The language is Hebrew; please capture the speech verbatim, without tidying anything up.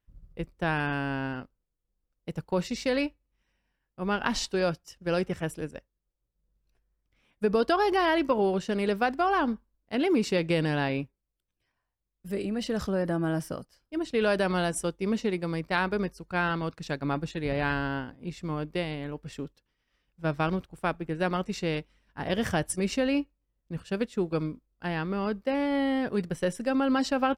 את, ה... את הקושי שלי, הוא אמר, אה, שטויות, ולא התייחס לזה. ובאותו רגע היה לי ברור שאני לבד בעולם. אין לי מי שיגן עליי. ואמא שלך לא ידעה מה לעשות? אמא שלי לא ידעה מה לעשות. אמא שלי גם הייתה במצוקה מאוד קשה. גם אבא שלי היה איש מאוד אה, לא פשוט. ועברנו תקופה. בגלל זה אמרתי שהערך העצמי שלי, אני חושבת שהוא גם היה מאוד, אה, הוא התבסס גם על מה שעברתי